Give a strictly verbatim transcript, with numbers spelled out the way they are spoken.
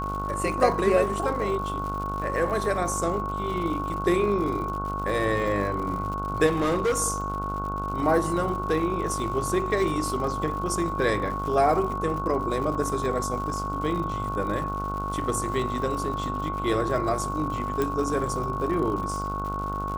Você o problema tá é justamente, é uma geração que, que tem é, demandas, mas não tem, assim, você quer isso, mas o que é que você entrega? Claro que tem um problema dessa geração ter sido vendida, né? Tipo assim, vendida no sentido de que ela já nasce com dívidas das gerações anteriores.